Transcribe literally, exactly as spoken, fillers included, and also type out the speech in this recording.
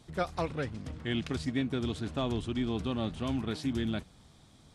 al régimen. El presidente de los Estados Unidos, Donald Trump, recibe en la